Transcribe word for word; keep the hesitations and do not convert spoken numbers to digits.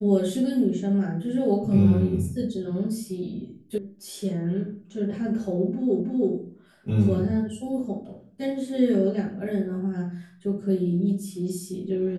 我是个女生嘛，就是我可能一嗯次只能洗就前，就是她的头部部和她嗯，的胸口，但是有两个人的话就可以一起洗，就是